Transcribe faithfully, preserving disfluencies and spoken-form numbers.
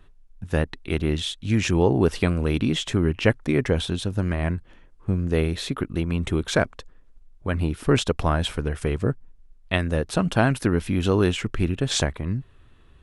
that it is usual with young ladies to reject the addresses of the man whom they secretly mean to accept, when he first applies for their favor, and that sometimes the refusal is repeated a second,